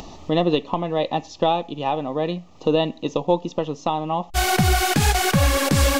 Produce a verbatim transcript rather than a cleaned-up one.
Remember to comment, rate, and subscribe if you haven't already. Till then, it's a Hawkey Special signing off.